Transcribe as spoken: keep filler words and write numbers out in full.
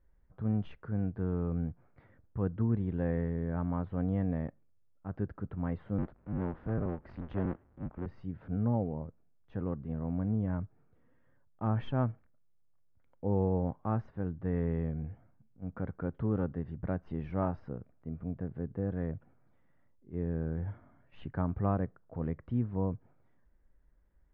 Atunci când pădurile amazoniene, atât cât mai sunt, ne oferă oxigen inclusiv nouă, celor din România, așa o astfel de încărcătură de vibrație joasă din punct de vedere e, și ca amploare colectivă